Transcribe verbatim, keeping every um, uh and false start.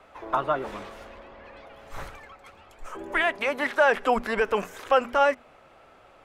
啥作用啊？Придется, что у тебя там фантазия.